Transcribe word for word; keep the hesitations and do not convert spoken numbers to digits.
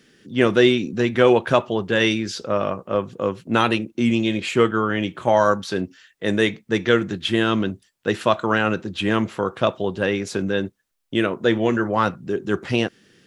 you know, they they go a couple of days uh, of of not eating any sugar or any carbs, and and they they go to the gym and they fuck around at the gym for a couple of days, and then, you know, they wonder why their, their pants